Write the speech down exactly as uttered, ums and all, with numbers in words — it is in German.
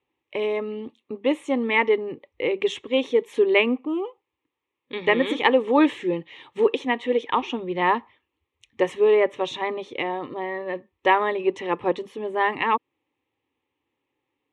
ähm, ein bisschen mehr den äh, Gespräche zu lenken, mhm. damit sich alle wohlfühlen. Wo ich natürlich auch schon wieder, das würde jetzt wahrscheinlich äh, meine damalige Therapeutin zu mir sagen, ah,